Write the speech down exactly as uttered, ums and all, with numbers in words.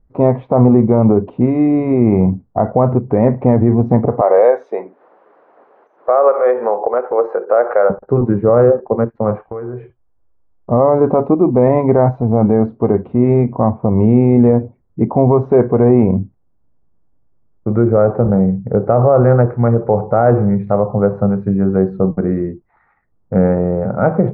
Quem é que está me ligando aqui? Há quanto tempo? Quem é vivo sempre aparece. Fala, meu irmão, como é que você tá, cara? Tudo jóia? Como é que estão as coisas? Olha, tá tudo bem, graças a Deus por aqui, com a família e com você por aí. Tudo jóia também. Eu tava lendo aqui uma reportagem, a gente estava conversando esses dias aí sobre é, a questão